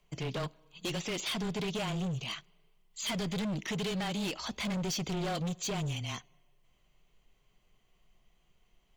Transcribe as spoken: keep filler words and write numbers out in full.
들도 이것을 사도들에게 알리니라. 사도들은 그들의 말이 허탄한 듯이 들려 믿지 아니하나